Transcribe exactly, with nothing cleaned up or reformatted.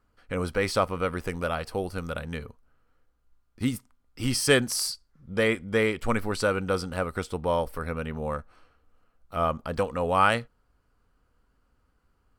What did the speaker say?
And it was based off of everything that I told him that I knew. He he since they they twenty-four seven doesn't have a crystal ball for him anymore. Um, I don't know why.